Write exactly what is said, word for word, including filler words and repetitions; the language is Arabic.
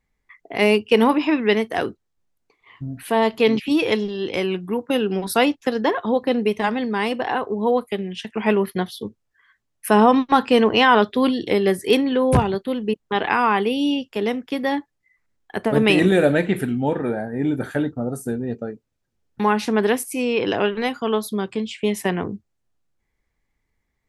آه، كان هو بيحب البنات قوي. مم. فكان في ال- الجروب المسيطر ده، هو كان بيتعامل معاه بقى، وهو كان شكله حلو في نفسه. فهم كانوا ايه، على طول لازقين له، على طول بيتمرقعوا عليه كلام كده. آه، وانت ايه تمام. اللي رماكي في المر؟ يعني ايه اللي دخلك مدرسه زي دي طيب؟ ما عشان مدرستي الأولانية خلاص ما كانش فيها ثانوي.